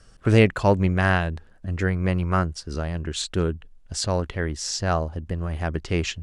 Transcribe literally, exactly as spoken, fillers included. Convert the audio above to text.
For they had called me mad, and during many months, as I understood, a solitary cell had been my habitation.